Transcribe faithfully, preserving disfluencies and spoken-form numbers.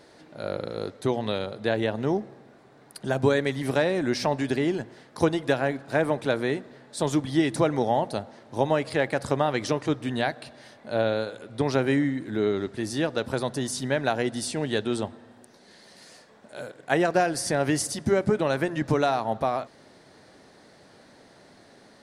euh, tourne derrière nous. La bohème est livrée, le chant du drill, chronique d'un rêve enclavé, sans oublier Étoile mourante, roman écrit à quatre mains avec Jean-Claude Dugnac, euh, dont j'avais eu le, le plaisir de présenter ici même la réédition il y a deux ans. Euh, Heyerdahl s'est investi peu à peu dans la veine du polar en par...